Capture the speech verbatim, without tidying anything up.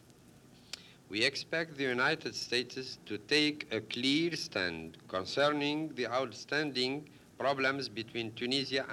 We expect the United States to take a clear stand concerning the outstanding problems between Tunisia